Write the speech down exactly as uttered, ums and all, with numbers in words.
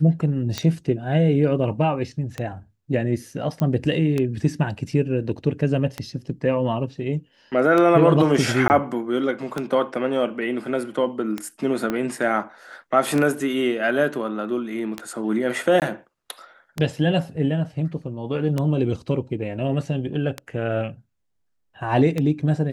ممكن شيفت معاه يقعد اربعة وعشرين ساعة. يعني س- اصلا بتلاقي بتسمع كتير دكتور كذا مات في الشيفت بتاعه ما اعرفش ايه. ما ده اللي انا بيبقى برضو ضغط مش كبير. حابه، بيقول لك ممكن تقعد تمانية واربعين وفي ناس بتقعد بال اتنين وسبعين ساعة. ما اعرفش الناس دي ايه، آلات ولا دول ايه متسولين، مش فاهم. بس اللي انا اللي انا فهمته في الموضوع ده ان هم اللي بيختاروا كده. يعني هو مثلا بيقول لك عليه ليك مثلا